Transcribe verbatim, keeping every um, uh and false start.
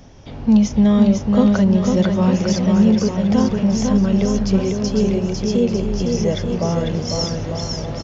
Не знаю, не знаю, как они взорвались. Они бы так на самолете летели, летели и взорвались.